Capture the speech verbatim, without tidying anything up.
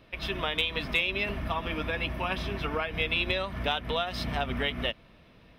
My name is Damien. Call me with any questions or write me an email. God bless. Have a great day.